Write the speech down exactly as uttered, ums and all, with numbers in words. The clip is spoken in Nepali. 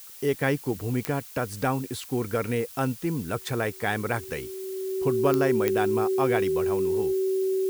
एकाइको भूमिका टचडाउन स्कोर गर्ने अन्तिम लक्ष्यलाई कायम राख्दै फुटबललाई मैदानमा अगाडि बढाउनु हो।